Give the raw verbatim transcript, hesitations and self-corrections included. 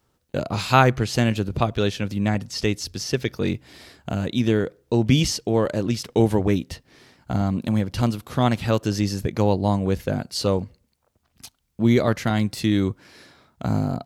a high percentage of the population of the United States specifically uh, either obese or at least overweight. Um, and we have tons of chronic health diseases that go along with that. So we are trying to uh,